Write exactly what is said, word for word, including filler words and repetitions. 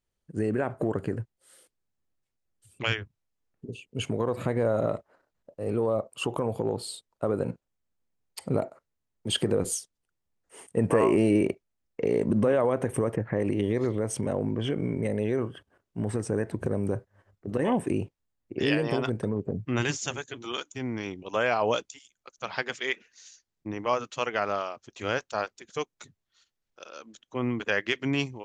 زي بيلعب كوره كده. ايوه. مش مش مجرد حاجه اللي هو شكرا وخلاص ابدا. لا، مش كده بس. انت اه. ايه, إيه بتضيع وقتك في الوقت الحالي غير الرسم او مش يعني غير المسلسلات والكلام ده؟ بتضيعه في ايه؟ ايه اللي انت يعني انا ممكن تعمله تاني؟ انا لسه فاكر دلوقتي اني بضيع وقتي اكتر حاجه في ايه، اني بقعد اتفرج على فيديوهات على التيك توك، آه، بتكون بتعجبني